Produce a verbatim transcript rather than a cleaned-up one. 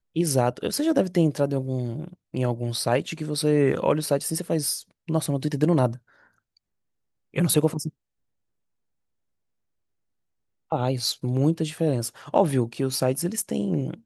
Exato. Você já deve ter entrado em algum, em algum site que você olha o site assim e você faz. Nossa, eu não tô entendendo nada. Eu não sei qual foi. Faz muita diferença. Óbvio que os sites eles têm.